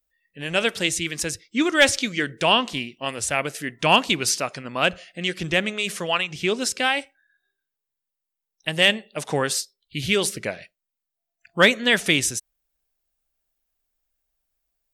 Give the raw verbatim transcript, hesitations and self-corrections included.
In another place, he even says, you would rescue your donkey on the Sabbath if your donkey was stuck in the mud, and you're condemning me for wanting to heal this guy? And then, of course, he heals the guy. Right in their faces.